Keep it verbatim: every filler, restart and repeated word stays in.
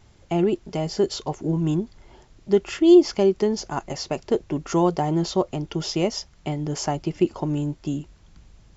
arid deserts of Wyoming, the tree skeletons are expected to draw dinosaur enthusiasts and the scientific community.